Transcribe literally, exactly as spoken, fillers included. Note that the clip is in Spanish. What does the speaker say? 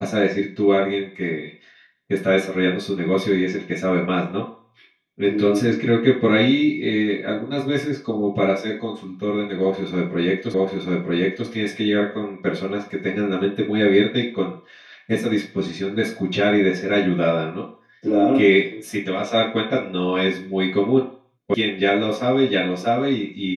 vas a decir tú a alguien que, que está desarrollando su negocio y es el que sabe más, ¿no? Entonces creo que por ahí eh, algunas veces como para ser consultor de negocios o de proyectos, negocios o de proyectos tienes que llegar con personas que tengan la mente muy abierta y con esa disposición de escuchar y de ser ayudada, ¿no? Claro. Que si te vas a dar cuenta no es muy común. Quien ya lo sabe, ya lo sabe y,